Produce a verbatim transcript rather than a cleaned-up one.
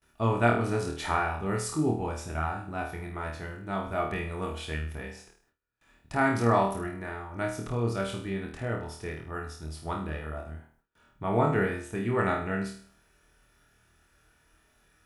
Oh, that was as a child or a schoolboy, said I, laughing in my turn, not without being a little shamefaced. Times are altering now, and I suppose I shall be in a terrible state of earnestness one day or other. My wonder is that you are not in earnest.